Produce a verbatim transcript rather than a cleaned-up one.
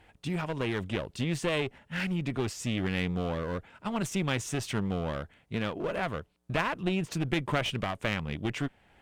do you have a layer of guilt? Do you say, I need to go see Renee more, or I want to see my sister more, you know, whatever? That leads to the big question about family, which